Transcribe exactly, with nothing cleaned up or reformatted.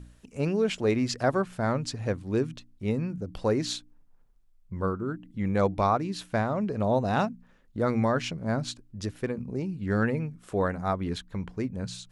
English ladies ever found to have lived in the place murdered? You know, bodies found and all that? Young Marsham asked, diffidently, yearning for an obvious completeness.